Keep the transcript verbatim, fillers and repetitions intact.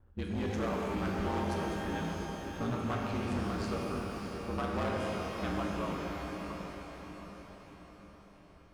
Give me a drop of my palms of pen, none of my keys and my supper, for my life and my love.